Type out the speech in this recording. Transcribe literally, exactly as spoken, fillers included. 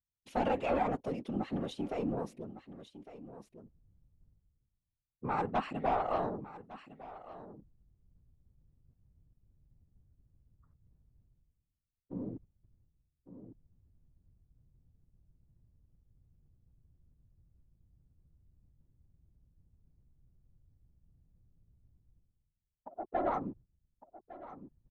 اتفرج قوي على الطريق طول ما احنا ماشيين في اي مواصله ما احنا ماشيين في اي مواصله مع البحر بقى اه مع البحر بقى اه طبعا طبعا